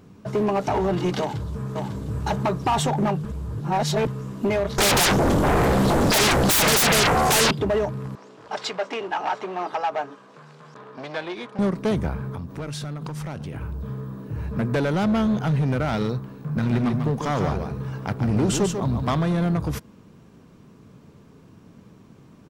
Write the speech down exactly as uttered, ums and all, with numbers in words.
ating mga tauhan dito at pagpasok ng uh, sa Mayor ay tumayo at sibatin ang ating mga kalaban. Minaliit ni Ortega ang puwersa ng Kofradya. Nagdala lamang ang general ng limangpung kawal at nilusob ang pamayanan ng Kofradya.